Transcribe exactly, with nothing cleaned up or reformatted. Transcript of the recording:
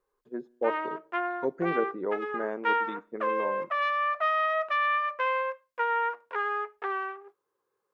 his bottle, hoping that the old man would leave him alone.